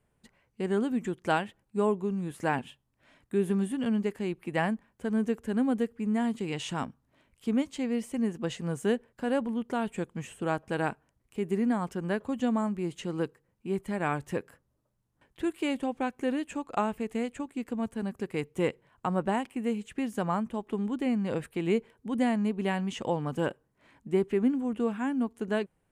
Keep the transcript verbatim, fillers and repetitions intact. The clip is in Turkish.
Yaralı vücutlar, yorgun yüzler. Gözümüzün önünde kayıp giden, tanıdık tanımadık binlerce yaşam. Kime çevirseniz başınızı, kara bulutlar çökmüş suratlara. Kedirin altında kocaman bir çığlık. Yeter artık. Türkiye toprakları çok afete, çok yıkıma tanıklık etti. Ama belki de hiçbir zaman toplum bu denli öfkeli, bu denli bilenmiş olmadı. Depremin vurduğu her noktada